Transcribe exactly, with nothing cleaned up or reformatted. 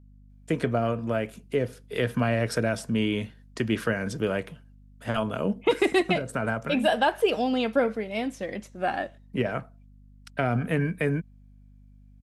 think about like if if my ex had asked me to be friends, I'd be like, hell no, that's not happening. Exactly. That's the only appropriate answer to that. Yeah. Um, and and